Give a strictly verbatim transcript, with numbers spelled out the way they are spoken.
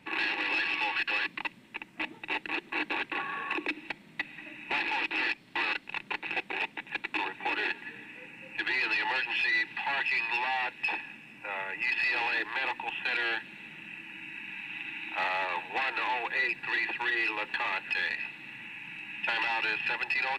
Parking lot, uh, U C L A Medical Center, uh, one oh eight three three LeConte. Timeout is seventeen oh